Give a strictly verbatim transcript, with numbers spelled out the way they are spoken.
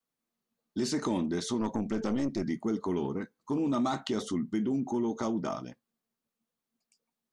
Le seconde sono completamente di quel colore con una macchia sul peduncolo caudale.